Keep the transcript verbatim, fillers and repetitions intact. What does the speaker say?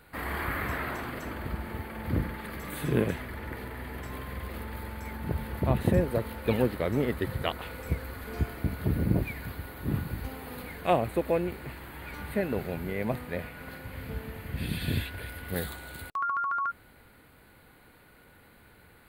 あ、仙崎って文字が見えてきた。あ、あそこに線路も見えますね。